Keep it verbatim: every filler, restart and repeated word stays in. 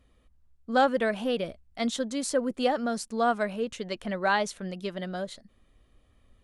Love it or hate it, and she'll do so with the utmost love or hatred that can arise from the given emotion.